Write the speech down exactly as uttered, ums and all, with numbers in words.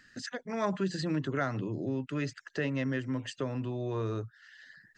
Será que não é um twist assim muito grande? O, o twist que tem é mesmo a questão do,